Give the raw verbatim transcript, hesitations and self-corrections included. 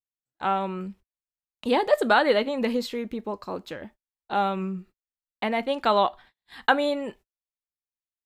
Um, yeah, that's about it. I think the history, people, culture. Um, and I think kalau, I mean,